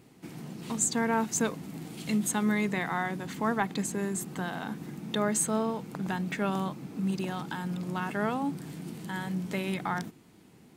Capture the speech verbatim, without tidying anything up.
I'll start off, so in summary there are the four rectuses, the dorsal, ventral, medial, and lateral, and they are